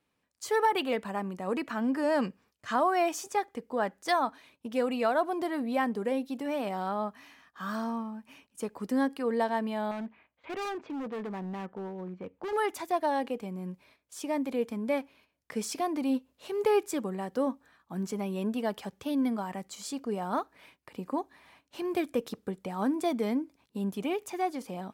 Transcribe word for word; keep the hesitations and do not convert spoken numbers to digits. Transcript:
출발이길 바랍니다. 우리 방금 가오의 시작 듣고 왔죠? 이게 우리 여러분들을 위한 노래이기도 해요. 아, 이제 고등학교 올라가면 새로운 친구들도 만나고 이제 꿈을 찾아가게 되는 시간들일 텐데 그 시간들이 힘들지 몰라도 언제나 옌디가 곁에 있는 거 알아주시고요. 그리고 힘들 때 기쁠 때 언제든 옌디를 찾아주세요.